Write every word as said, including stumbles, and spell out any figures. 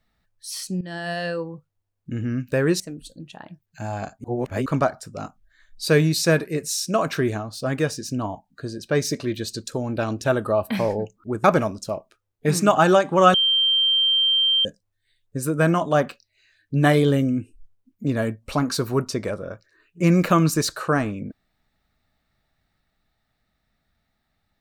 Snow. Mm-hmm. There is some sunshine. Uh, we'll come back to that. So you said it's not a treehouse. I guess it's not, because it's basically just a torn down telegraph pole with a cabin on the top. It's mm. not. I like what I like is that they're not like nailing, you know, planks of wood together. In comes this crane.